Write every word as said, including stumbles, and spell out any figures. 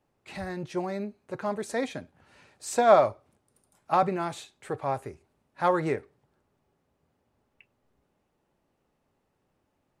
can join the conversation. So, Abhinash Tripathi, how are you?